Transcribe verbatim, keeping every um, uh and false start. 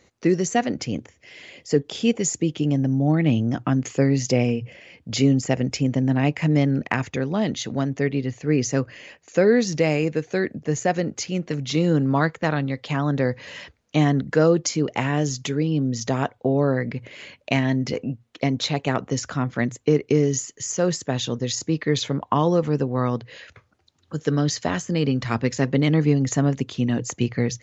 through the seventeenth. So Keith is speaking in the morning on Thursday, June seventeenth, and then I come in after lunch, one thirty to three. So Thursday, the third, the seventeenth of June, mark that on your calendar and go to as dreams dot org and and check out this conference. It is so special. There's speakers from all over the world with the most fascinating topics. I've been interviewing some of the keynote speakers,